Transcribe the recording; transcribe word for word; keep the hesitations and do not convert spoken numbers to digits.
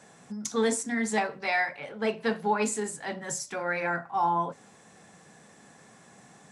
listeners out there, like the voices in this story are all